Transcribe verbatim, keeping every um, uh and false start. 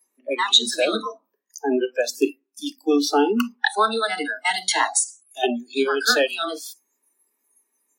Actions available. I'm going to press the equal sign. Formula editor. Edit text. And here it said